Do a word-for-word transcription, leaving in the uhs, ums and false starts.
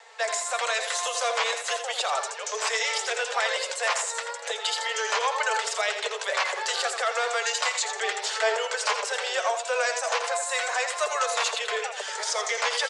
Next, aber triffst du Sammy, jetzt trifft mich an. Und seh ich deinen peinlichen Sex. Denk ich mir, New York bin noch nicht weit genug weg. Und ich als Kamera, weil ich kitschig bin. Nein, du bist unter mir auf der Leiter und das Singen heißt aber, dass ich gewinne. Ich sorge mich